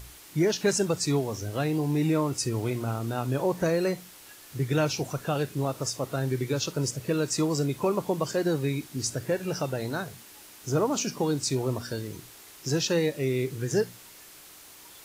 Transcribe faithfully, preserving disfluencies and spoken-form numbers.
יש קסם בציור הזה, ראינו מיליון ציורים מה, מהמאות האלה, בגלל שהוא חקר את תנועת השפתיים, ובגלל שאתה מסתכל על הציור הזה מכל מקום בחדר והיא מסתכלת לך בעיניים. זה לא משהו שקוראים ציורים אחרים. זה ש... וזה...